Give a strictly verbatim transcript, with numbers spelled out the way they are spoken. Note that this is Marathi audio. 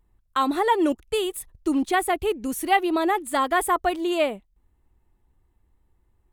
आम्हाला नुकतीच तुमच्यासाठी दुसऱ्या विमानात जागा सापडलीये!